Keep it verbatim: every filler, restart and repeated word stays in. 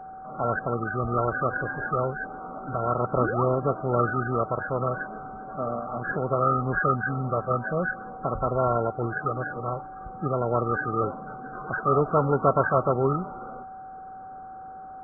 a les televisions i a les xarxes socials de la repressió de col·legis i de persones eh, absolutament innocents i indefenses per part de la Policia Nacional i de la Guàrdia Civil. Espero que amb el que ha passat avui